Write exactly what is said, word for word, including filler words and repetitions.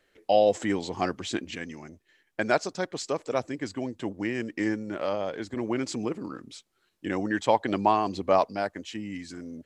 all feels one hundred percent genuine. And that's the type of stuff that I think is going to win in uh, is going to win in some living rooms. You know, when you're talking to moms about mac and cheese and